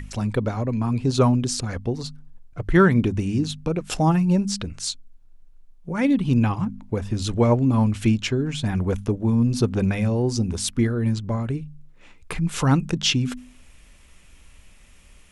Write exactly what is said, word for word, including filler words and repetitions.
slink about among his own disciples, appearing to these but a flying instance. Why did he not, with his well-known features and with the wounds of the nails and the spear in his body, confront the chief